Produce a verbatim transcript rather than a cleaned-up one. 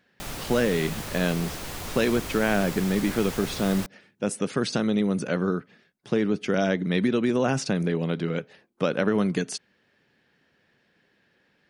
play and play with drag. And maybe for the first time, that's the first time anyone's ever played with drag. Maybe it'll be the last time they want to do it, but everyone gets